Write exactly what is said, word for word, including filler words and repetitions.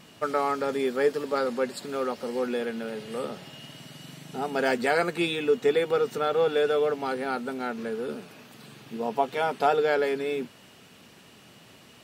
ఉంటారు. ఈ రైతులు బాగా పట్టించుకునే వాళ్ళు ఒక్కరు కూడా లేరండి వయసులో. మరి ఆ జగన్కి వీళ్ళు తెలియపరుస్తున్నారో లేదో కూడా మాకేం అర్థం కావట్లేదు. ఒక పక్క తాలుగాయలని